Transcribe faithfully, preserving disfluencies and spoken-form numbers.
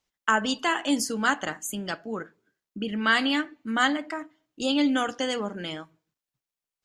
Habita en Sumatra, Singapur, Birmania, Malaca y en el norte de Borneo.